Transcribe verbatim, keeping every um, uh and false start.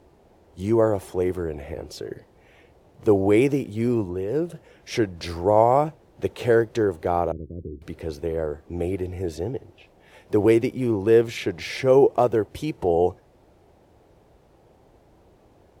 You are a flavor enhancer. The way that you live should draw the character of God out of others because they are made in his image. The way that you live should show other people